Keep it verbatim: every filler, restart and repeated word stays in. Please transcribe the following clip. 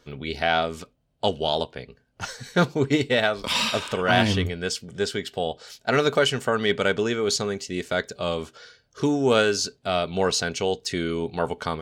We have a walloping. We have a thrashing in this this week's poll. I don't have the question in front of me, but I believe it was something to the effect of who was uh, more essential to Marvel Comics